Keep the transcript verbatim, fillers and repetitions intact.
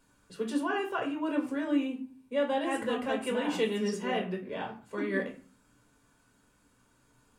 Which is why I thought he would have really yeah, that is had the calculation math, in his head yeah. for your